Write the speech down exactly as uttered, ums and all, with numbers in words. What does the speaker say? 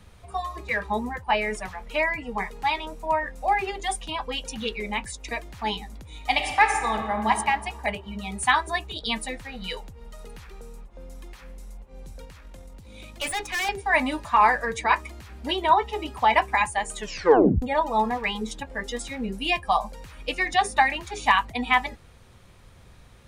Your home requires a repair you weren't planning for, or you just can't wait to get your next trip planned. An express loan from Wisconsin Credit Union sounds like the answer for you. Is it time for a new car or truck? We know it can be quite a process to get a loan arranged to purchase your new vehicle. If you're just starting to shop and haven't